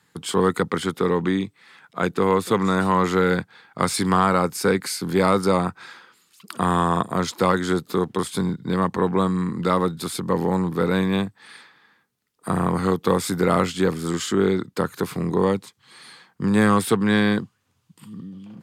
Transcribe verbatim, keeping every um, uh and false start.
človeka, prečo to robí, aj toho osobného, že asi má rád sex viac a, a až tak, že to proste nemá problém dávať do seba von verejne, ale ho to asi dráždi a vzrušuje takto fungovať. Mne osobne